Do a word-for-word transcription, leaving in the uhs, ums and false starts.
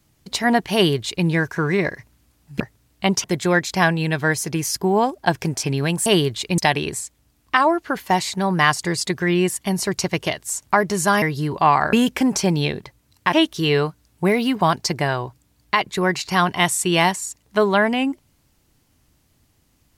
Turn a page in your career. Enter the Georgetown University School of Continuing Age in Studies. Our professional master's degrees and certificates are designed where you are. Be continued. Take you where you want to go. At Georgetown S C S, the learning